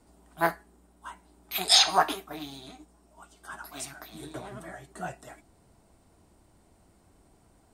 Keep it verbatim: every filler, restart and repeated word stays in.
What? Oh, you got away. You're doing very good there.